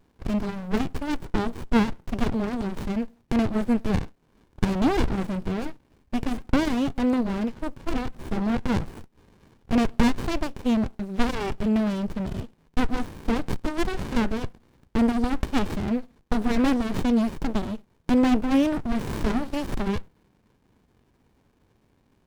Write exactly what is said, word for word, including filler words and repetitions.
and I went to its beach to get more lotion, and it wasn't there. I knew it wasn't there because I am the one who put it somewhere else. And it actually became very annoying to me. It was such a little habit and the location of where my lotion used to be, and my brain was so used to it